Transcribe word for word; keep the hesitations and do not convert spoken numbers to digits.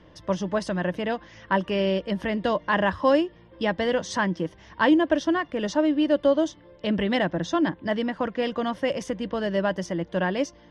Por supuesto, me refiero al que enfrentó a Rajoy y a Pedro Sánchez. Hay una persona que los ha vivido todos en primera persona. Nadie mejor que él conoce este tipo de debates electorales.